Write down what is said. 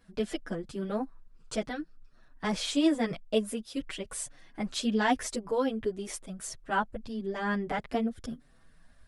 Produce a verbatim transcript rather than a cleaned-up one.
difficult, you know, Chetan, as she is an executrix and she likes to go into these things, property, land, that kind of thing.